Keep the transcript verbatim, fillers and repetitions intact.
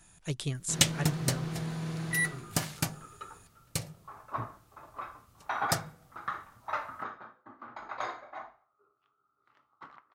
I can't say. I don't know.